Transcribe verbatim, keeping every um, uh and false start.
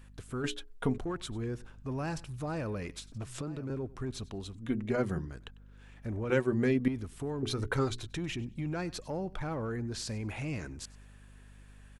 The first comports with, the last violates the fundamental principles of good government, and whatever may be the forms of the Constitution unites all power in the same hands.